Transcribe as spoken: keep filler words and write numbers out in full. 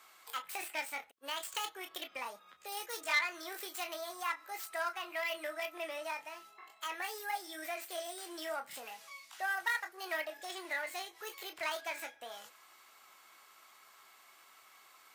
Access कर सकते। Next है क्विक रिप्लाई। तो ये कोई ज़्यादा न्यू फीचर नहीं है, ये आपको स्टॉक एंड्रॉइड नोगेट में मिल जाता है। M I you I users के लिए ये न्यू ऑप्शन है। तो अब आप अपने नोटिफिकेशन ड्रॉअर से क्विक रिप्लाई कर सकते हैं।